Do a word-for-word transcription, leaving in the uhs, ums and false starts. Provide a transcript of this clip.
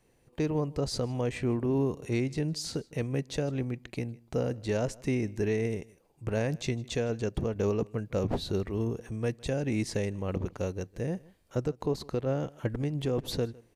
ಕೊಟ್ಟಿರುವಂಥ some assured agents M H R ಲಿಮಿಟ್ಗಿಂತ ಜಾಸ್ತಿ ಇದ್ದರೆ ಬ್ರ್ಯಾಂಚ್ ಇನ್ಚಾರ್ಜ್ ಅಥವಾ development officer M H R E sign ಮಾಡಬೇಕಾಗತ್ತೆ. ಅದಕ್ಕೋಸ್ಕರ ಅಡ್ಮಿನ್ ಜಾಬ್ಸಲ್ಲಿ